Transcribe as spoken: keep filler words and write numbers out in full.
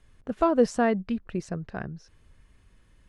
The father sighed deeply sometimes.